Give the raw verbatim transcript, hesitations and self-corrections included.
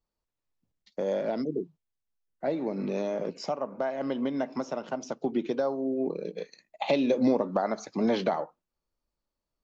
آه، اعمله. ايوه، آه، اتسرب بقى، اعمل منك مثلا خمسة كوبي كده وحل امورك بقى نفسك، ملناش دعوه.